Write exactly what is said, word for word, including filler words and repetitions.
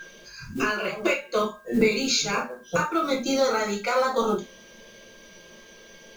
Al respecto, Berisha ha prometido erradicar la corrupción